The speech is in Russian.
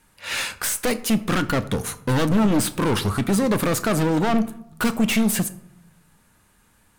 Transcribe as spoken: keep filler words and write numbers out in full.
Кстати, про котов. В одном из прошлых эпизодов рассказывал вам, как учился